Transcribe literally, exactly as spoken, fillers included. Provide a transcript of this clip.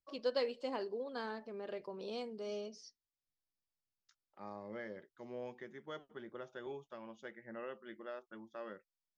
poquito te vistes alguna que me recomiendes. A ver, ¿cómo qué tipo de películas te gustan o no sé qué género de películas te gusta ver?